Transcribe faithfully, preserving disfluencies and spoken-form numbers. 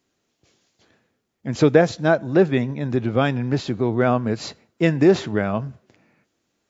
And so that's not living in the divine and mystical realm. It's in this realm.